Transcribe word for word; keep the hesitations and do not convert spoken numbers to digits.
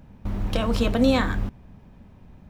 แกโอเคปะเนี่ย